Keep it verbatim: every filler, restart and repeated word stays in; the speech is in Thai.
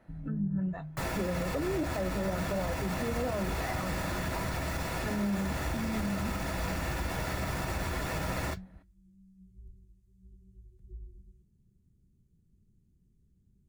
อืมมันแบบอยู่ตรงนี้ก็ไม่มีใครพยายามจะรอพื้นที่ให้เราอยู่แล้วมันอืม